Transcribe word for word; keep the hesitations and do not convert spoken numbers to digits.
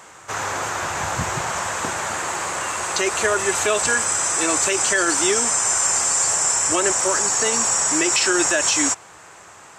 Take care of your filter. It'll take care of you. One important thing, make sure that you